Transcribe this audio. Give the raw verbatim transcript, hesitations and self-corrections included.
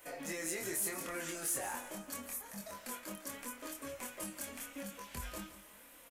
This is the same producer.